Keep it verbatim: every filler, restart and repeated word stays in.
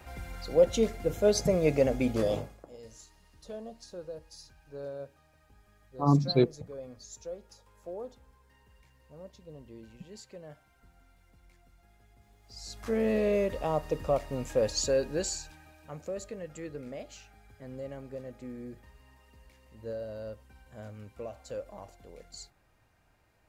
So what you, the first thing you're going to be doing is turn it so that the, the um, strands are going straight forward. And what you're going to do is you're just going to spread out the cotton first. So this, I'm first going to do the mesh, and then I'm going to do the um, blotto afterwards.